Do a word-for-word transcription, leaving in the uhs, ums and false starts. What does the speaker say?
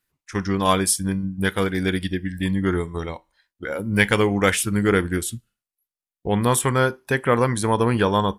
çocuğun ailesinin ne kadar ileri gidebildiğini görüyorsun böyle. Ve ne kadar uğraştığını görebiliyorsun. Ondan sonra tekrardan bizim adamın yalan